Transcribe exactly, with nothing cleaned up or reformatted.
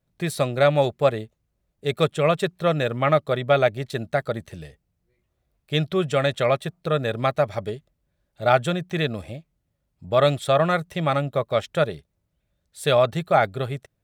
ସଂଗ୍ରାମ ଉପରେ ଏକ ଚଳଚ୍ଚିତ୍ର ନିର୍ମାଣ କରିବା ଲାଗି ଚିନ୍ତା କରିଥିଲେ, କିନ୍ତୁ ଜଣେ ଚଳଚ୍ଚିତ୍ର ନିର୍ମାତା ଭାବେ ରାଜନୀତିରେ ନୁହେଁ, ବରଂ ଶରଣାର୍ଥୀମାନଙ୍କ କଷ୍ଟରେ ସେ ଅଧିକ ଆଗ୍ରହୀ ।